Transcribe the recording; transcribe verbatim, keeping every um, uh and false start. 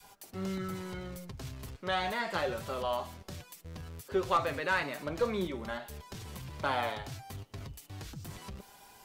อืมนายแน่ใจเหรอเซอร์ลอฟคือความเป็นไปได้เนี่ยมันก็มีอยู่นะแต่